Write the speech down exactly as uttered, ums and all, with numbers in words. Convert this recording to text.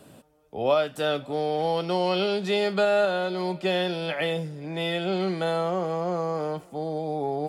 وتكون الجبال كالعهن المنفوش